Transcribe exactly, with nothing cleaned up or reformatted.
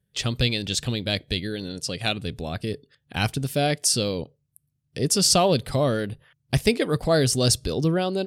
chumping and just coming back bigger, and then it's like, how do they block it after the fact? So it's a solid card. I think it requires less build around than